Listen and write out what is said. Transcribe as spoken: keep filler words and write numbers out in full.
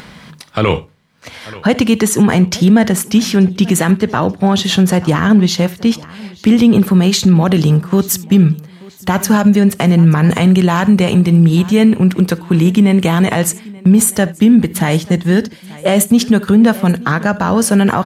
Hallo. Heute geht es um ein Thema, das dich und die gesamte Baubranche schon seit Jahren beschäftigt, Building Information Modeling, kurz B I M. Dazu haben wir uns einen Mann eingeladen, der in den Medien und unter Kolleginnen gerne als Mister B I M bezeichnet wird. Er ist nicht nur Gründer von AGABau, sondern auch